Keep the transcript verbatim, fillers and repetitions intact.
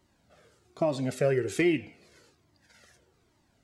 causing a failure to feed.